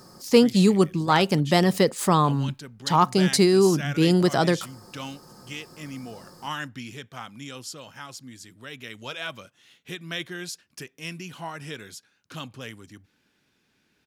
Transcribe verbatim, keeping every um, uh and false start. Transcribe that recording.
think you would like and benefit from talking to, being with other. You don't get anymore. R and B, hip hop, neo soul, house music, reggae, whatever. Hit makers to indie hard hitters, come play with you.